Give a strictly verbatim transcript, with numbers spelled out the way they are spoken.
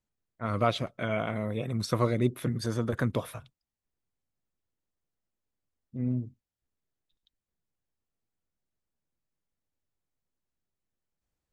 انا بعشق آه يعني مصطفى غريب في المسلسل ده كان تحفه. مم.